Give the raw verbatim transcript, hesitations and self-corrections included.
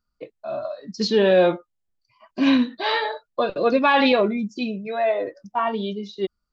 呃，就是我我对巴黎有滤镜，因为巴黎就是